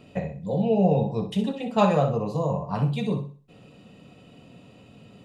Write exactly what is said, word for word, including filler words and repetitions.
너무 그 핑크핑크하게 만들어서 앉기도